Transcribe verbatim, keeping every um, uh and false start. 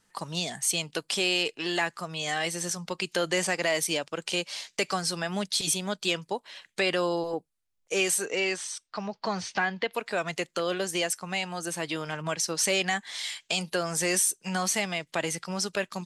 Comida. Siento que la comida a veces es un poquito desagradecida porque te consume muchísimo tiempo, pero es, es como constante porque obviamente todos los días comemos desayuno, almuerzo, cena. Entonces, no sé, me parece como súper